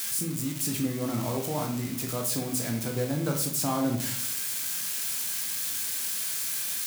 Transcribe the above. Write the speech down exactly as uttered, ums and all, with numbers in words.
siebzig Millionen Euro an die Integrationsämter der Länder zu zahlen.